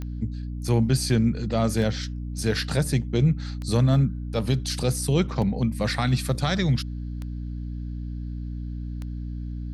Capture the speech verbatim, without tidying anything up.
so ein bisschen da sehr, sehr stressig bin, sondern da wird Stress zurückkommen und wahrscheinlich Verteidigung.